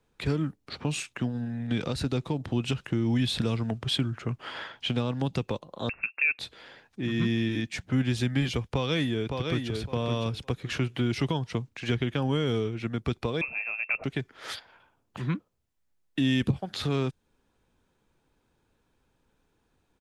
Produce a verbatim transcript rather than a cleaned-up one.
Cal, je pense qu'on est assez d'accord pour dire que oui, c'est largement possible, tu vois. Généralement, t'as pas un Mhm. et tu peux les aimer, genre pareil, euh, tes potes, Pareil, genre euh, c'est tes potes, pas, genre, c'est pas quelque chose de choquant, tu vois. Tu dis à quelqu'un, ouais, euh, j'aime mes potes pareil, ok. Mhm. Et par contre, euh,